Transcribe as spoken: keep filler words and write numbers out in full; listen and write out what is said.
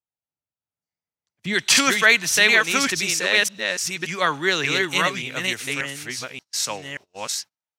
If you're too afraid to say what needs to be said, you are really an enemy of your friend's soul.